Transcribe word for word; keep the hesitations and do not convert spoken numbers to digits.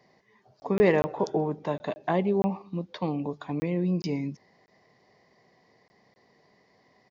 kubera ko ubutaka ari wo mutungo kamere w'ingenzi